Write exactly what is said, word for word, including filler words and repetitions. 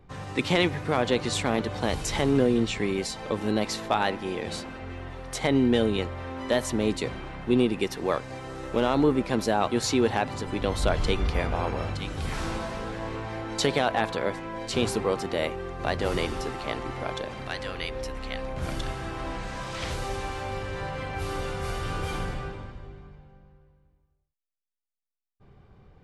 The Canopy Project is trying to plant ten million trees over the next five years. ten million. That's major. We need to get to work. When our movie comes out, you'll see what happens if we don't start taking care of our world. Taking care of Check out After Earth, Change the World Today by donating to the Canopy Project. By donating to the Canopy Project.